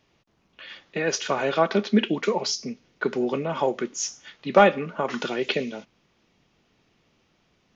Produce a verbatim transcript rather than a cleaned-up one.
Er ist verheiratet mit Ute Osten, geborene Haubitz. Die beiden haben drei Kinder.